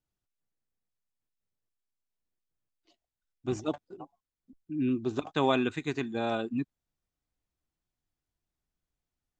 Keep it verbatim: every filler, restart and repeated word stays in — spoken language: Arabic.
بالظبط. م، بالظبط. هو ال- فكره ال-